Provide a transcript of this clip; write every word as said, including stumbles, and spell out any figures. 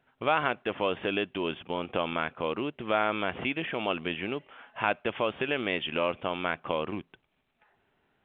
و حد فاصله دوزبن تا مکارود و مسیر شمال به جنوب حد فاصله مجلار تا مکارود.